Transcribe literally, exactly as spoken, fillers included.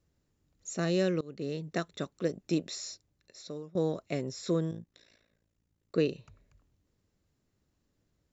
Sayur Lodeh Dark Chocolate Dips and Soon Kuih